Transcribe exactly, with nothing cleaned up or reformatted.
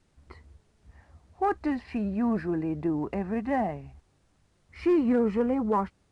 What does she usually do every day? She usually washes